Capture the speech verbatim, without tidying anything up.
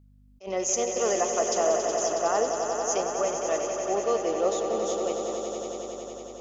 En el centro de la fachada principal se encuentra el escudo de los Unzueta.